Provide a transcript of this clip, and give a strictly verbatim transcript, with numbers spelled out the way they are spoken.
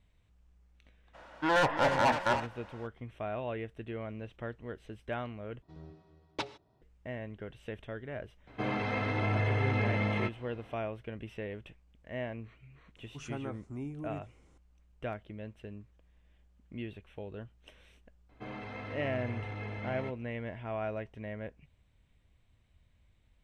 As it's a working file, all you have to do on this part where it says download and go to save target as. After doing that, choose where the file is going to be saved and just choose your uh, documents and music folder. And I will name it how I like to name it.